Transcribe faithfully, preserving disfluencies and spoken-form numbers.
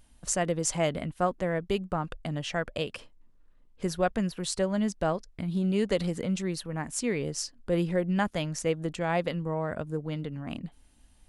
side of his head and felt there a big bump and a sharp ache. His weapons were still in his belt, and he knew that his injuries were not serious, but he heard nothing save the drive and roar of the wind and rain.